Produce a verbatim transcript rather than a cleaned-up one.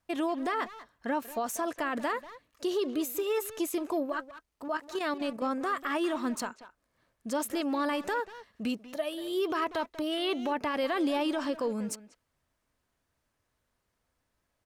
रोप्दा र फसल काट्दा केही विशेष किसिमको वाकवाकी आउने गन्ध आइरहन्छ जसले मलाई त भित्रैबाट पेट बटारेर ल्याइरहेको हुन्छ।